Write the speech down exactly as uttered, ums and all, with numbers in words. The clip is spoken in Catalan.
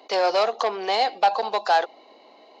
Teodor Comnè va convocar